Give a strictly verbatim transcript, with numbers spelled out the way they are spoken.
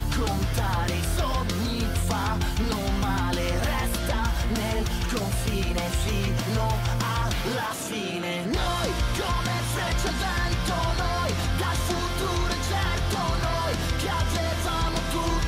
Contare i sogni fanno male, resta nel confine fino alla fine. Noi come frecce al vento, noi dal futuro incerto, noi che avevamo tutto